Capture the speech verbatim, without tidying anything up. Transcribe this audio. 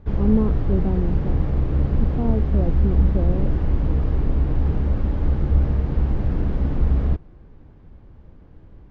I'm not so by myself. It's hard so I can't hear it.